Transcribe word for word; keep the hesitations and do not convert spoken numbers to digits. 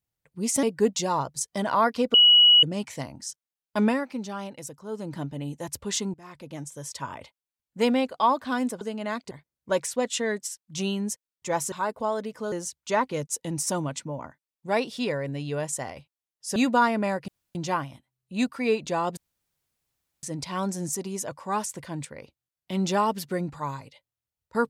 We say good jobs and our capability to make things. American Giant is a clothing company that's pushing back against this tide. They make all kinds of clothing and actor, like sweatshirts, jeans, dresses, high-quality clothes, jackets, and so much more, right here in the U S A. So you buy American Giant, you create jobs in towns and cities across the country. And jobs bring pride, purpose,